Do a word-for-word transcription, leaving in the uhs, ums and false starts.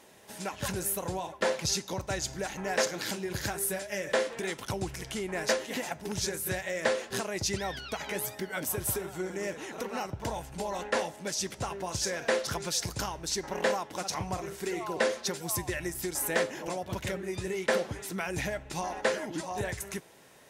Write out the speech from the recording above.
نعقل الزروة كشي كورطاج بلا حناش غنخلي الخسائر دريب قوت الكيناش كيحبوا الجزائر خريتينا بالضحكة زبي بأمثال سوفونير ضربنا البروف مولوطوف ماشي بطاباشير تخافاش تلقى ماشي بالراب بغا تعمر الفريكو شافو سيدي علي سير سين روابا كاملين ريكو سمع الهيب هوب والتكست